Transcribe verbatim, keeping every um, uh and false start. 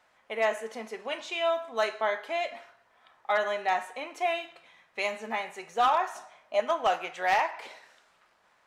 It has the tinted windshield, light bar kit, Arlen Ness intake, Vans and Hines exhaust, and the luggage rack.